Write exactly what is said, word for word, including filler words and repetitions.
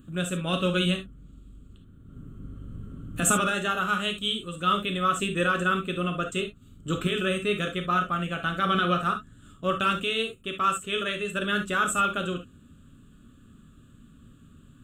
में से मौत हो गई है। ऐसा बताया जा रहा है कि उस गांव के निवासी देराज राम के दोनों बच्चे जो खेल रहे थे, घर के बाहर पानी का टांका बना हुआ था और टांके के पास खेल रहे थे। इस दरमियान चार साल का जो